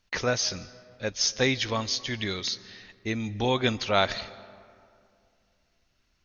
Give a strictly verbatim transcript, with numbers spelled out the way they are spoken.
Klassen at Stage One Studios in Borgentrach.